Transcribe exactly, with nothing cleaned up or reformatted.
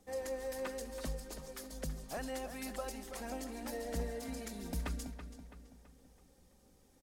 and everybody's climbing it.